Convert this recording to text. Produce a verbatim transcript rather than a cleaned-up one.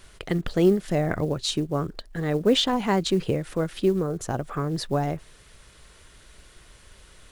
and plain fare are what you want, and I wish I had you here for a few months out of harm's way.